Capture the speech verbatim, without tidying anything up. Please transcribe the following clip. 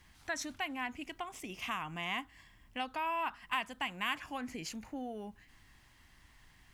แต่ชุดแต่งงานพี่ก็ต้องสีขาวไหมแล้วก็อาจจะแต่งหน้าโทนสีชมพู